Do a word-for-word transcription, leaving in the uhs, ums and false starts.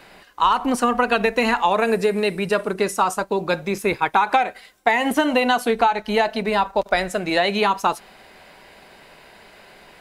आत्मसमर्पण कर देते हैं। औरंगजेब ने बीजापुर के शासक को गद्दी से हटाकर पेंशन देना स्वीकार किया कि भी आपको पेंशन दी जाएगी, आप शासक